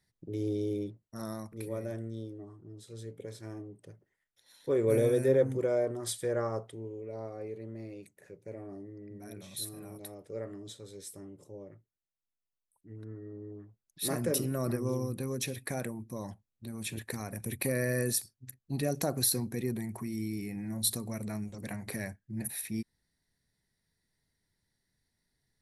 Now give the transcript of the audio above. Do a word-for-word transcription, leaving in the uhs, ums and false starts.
di, Ah, di ok. Guadagnino, non so se è presente. Poi volevo vedere Ehm, pure Nosferatu, là, il remake, però non, non bello ci sono Nosferatu. andato, ora non so se sta ancora. Mm, ma te... Senti, no, ah, devo, dimmi. devo cercare un po', devo cercare, perché s- in realtà questo è un periodo in cui non sto guardando granché, né film